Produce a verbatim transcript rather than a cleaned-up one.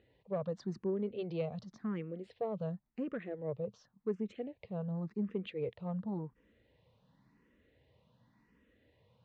Roberts was born in India at a time when his father, Abraham Roberts, was Lieutenant Colonel of Infantry at Kanpur.